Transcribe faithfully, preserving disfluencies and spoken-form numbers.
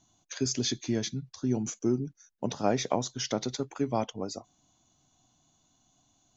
christliche Kirchen, Triumphbögen und reich ausgestattete Privathäuser.